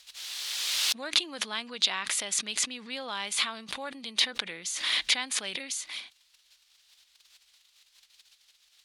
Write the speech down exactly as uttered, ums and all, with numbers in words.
Working with Language Access makes me realize how important interpreters, translators,